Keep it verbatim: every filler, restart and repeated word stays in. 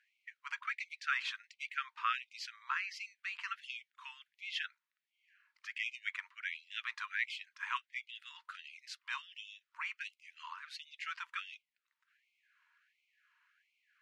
with a quick invitation to become part of this amazing beacon of hope called Vision. Together we can put our love into action to help people of all kinds build or rebuild their lives in the truth of God.